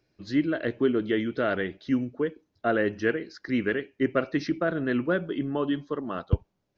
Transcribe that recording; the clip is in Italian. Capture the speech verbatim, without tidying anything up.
Mozilla è quello di aiutare chiunque a leggere, scrivere e partecipare nel web in modo informato.